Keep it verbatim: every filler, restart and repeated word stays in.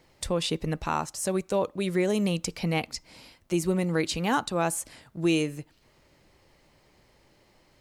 mentorship in the past. So we thought we really need to connect these women reaching out to us with